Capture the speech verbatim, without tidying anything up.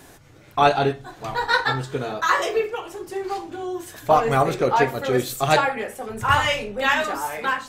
I, I didn't. Well, I'm just gonna. Ali, we've knocked on two wrong doors. Fuck me, I'm just gonna drink I my juice. I had. At someone's Ali, we smashed